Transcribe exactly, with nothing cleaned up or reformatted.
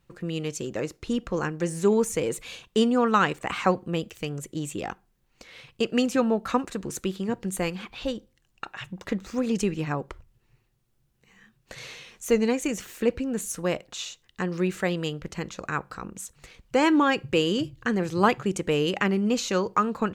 community, those people and resources in your life that help make things easier. It means you're more comfortable speaking up and saying, hey, I could really do with your help. Yeah. So the next thing is flipping the switch and reframing potential outcomes. There might be, and there's likely to be, an initial unconscious